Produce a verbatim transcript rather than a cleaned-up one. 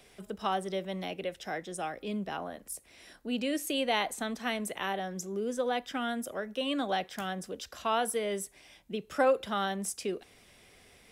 the positive and negative charges are in balance. We do see that sometimes atoms lose electrons or gain electrons, which causes the protons to